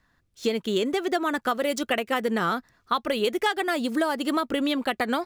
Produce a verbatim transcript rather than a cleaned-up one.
எனக்கு எந்த விதமான கவரேஜும் கிடைக்காதுன்னா, அப்புறம் எதுக்காக நான் இவ்ளோ அதிகமா பிரீமியம் கட்டணும்?